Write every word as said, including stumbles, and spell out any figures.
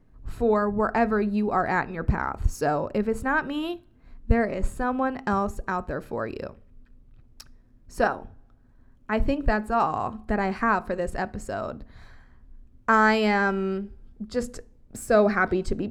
for wherever you are at in your path. So if it's not me, there is someone else out there for you. So I think that's all that I have for this episode. I am just so happy to be